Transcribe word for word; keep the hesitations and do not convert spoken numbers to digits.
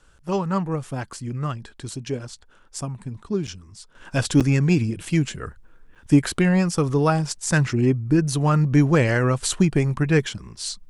though a number of facts unite to suggest some conclusions as to the immediate future, the experience of the last century bids one beware of sweeping predictions.